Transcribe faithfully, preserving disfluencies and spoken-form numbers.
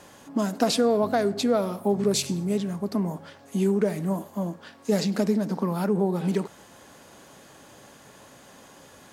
まあ多少若いうちは大風呂敷に見えるようなことも言うぐらいの野心家的なところがある方が魅力。